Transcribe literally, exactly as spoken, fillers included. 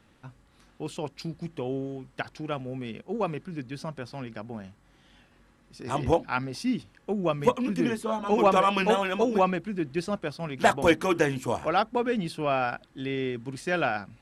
Au sort tout couteau, tatou la momé. Ou mais plus de deux cents personnes les Gabon. Ah bon? Ah mais si. Ou mais plus de plus de deux cents personnes les Gabon. Voilà, quoi ben soit les Bruxelles